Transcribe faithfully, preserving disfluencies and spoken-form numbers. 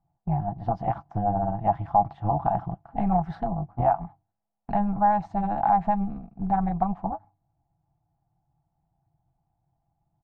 Ja, dus dat is echt uh, ja, gigantisch hoog eigenlijk. Een enorm verschil ook. Ja. En waar is de A F M daarmee bang voor?